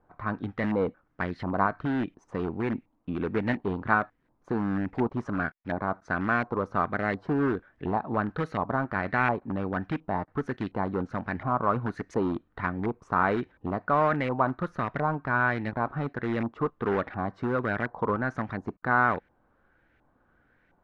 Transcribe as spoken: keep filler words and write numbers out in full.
ทางอินเทอร์เน็ตไปชำระที่เซเว่นอีเลฟเว่นนั่นเองครับซึ่งผู้ที่สมัครนะครับสามารถตรวจสอบรายชื่อและวันทดสอบร่างกายได้ในวันที่แปดพฤศจิกายนสองพันห้าร้อยหกสิบสี่ทางเว็บไซต์และก็ในวันทดสอบร่างกายนะครับให้เตรียมชุดตรวจหาเชื้อไวรัสโคโรนาสองพันสิบเก้า